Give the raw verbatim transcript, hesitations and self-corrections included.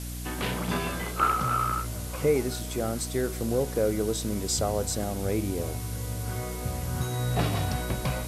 Hey, this is John Stewart from Wilco. You're listening to Solid Sound Radio.